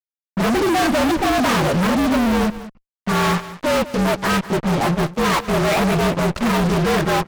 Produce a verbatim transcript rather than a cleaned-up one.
Nobody knows anything about it, not even the, uh, first occupant of the flat that were evidently trying to live